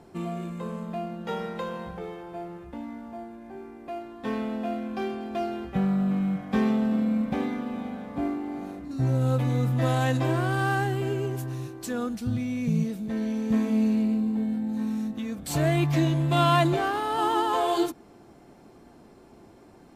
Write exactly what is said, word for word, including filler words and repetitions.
Love of my life, don't leave me. You've taken my life.